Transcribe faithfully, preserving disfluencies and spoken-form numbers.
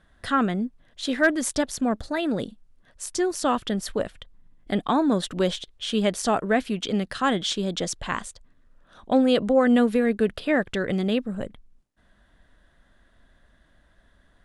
Common, she heard the steps more plainly, still soft and swift, and almost wished she had sought refuge in the cottage she had just passed, only it bore no very good character in the neighborhood.